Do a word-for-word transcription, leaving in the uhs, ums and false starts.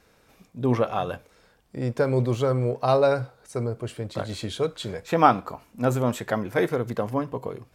Duże ale. I temu dużemu ale chcemy poświęcić tak. dzisiejszy odcinek. Siemanko, nazywam się Kamil Fejfer, witam w moim pokoju.